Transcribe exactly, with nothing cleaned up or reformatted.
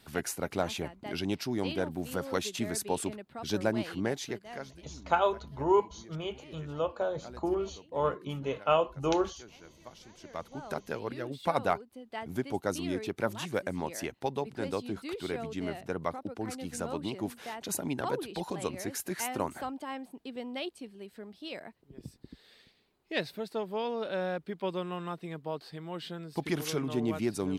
w Ekstraklasie, że nie czują derbów we właściwy sposób, że dla nich mecz jak każdy inny. Scout groups meet in local schools or in the outdoors. W waszym przypadku ta teoria upada. Wy pokazujecie prawdziwe emocje, podobne do tych, które widzimy w derbach u polskich zawodników, czasami nawet pochodzących z tych stron. Po pierwsze, ludzie nie wiedzą